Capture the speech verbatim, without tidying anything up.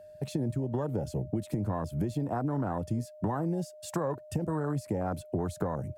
into a blood vessel, which can cause vision abnormalities, blindness, stroke, temporary scabs, or scarring.